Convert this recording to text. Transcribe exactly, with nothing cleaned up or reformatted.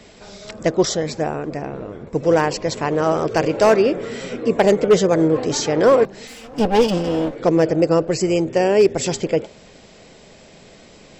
de curses de, de populars que es fan al territori i per tant també és una bona notícia, no? I bé, com a, també com a presidenta, i per això estic aquí.